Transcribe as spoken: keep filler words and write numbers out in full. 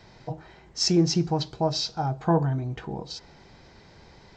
C and C plus plus uh, programming tools.